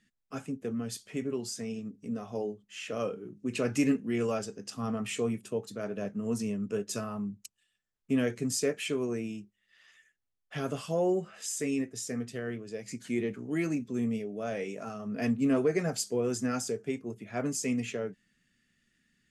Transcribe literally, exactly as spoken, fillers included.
I think, the most pivotal scene in the whole show, which I didn't realize at the time. I'm sure you've talked about it ad nauseum, but, um, you know, conceptually, how the whole scene at the cemetery was executed really blew me away. Um, and, you know, we're going to have spoilers now. So people, if you haven't seen the show,